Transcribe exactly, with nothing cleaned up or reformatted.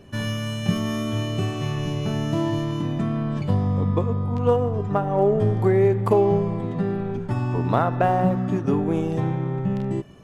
Buckle up my old gray coat, put my back to the wind.